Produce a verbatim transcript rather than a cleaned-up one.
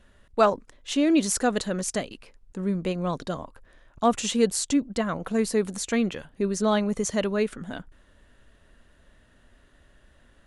Well, she only discovered her mistake, the room being rather dark, after she had stooped down close over the stranger, who was lying with his head away from her.